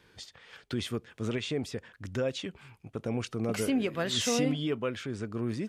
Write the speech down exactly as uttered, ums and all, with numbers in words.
То есть вот возвращаемся к даче, потому что надо к семье большой, семье большой загрузить.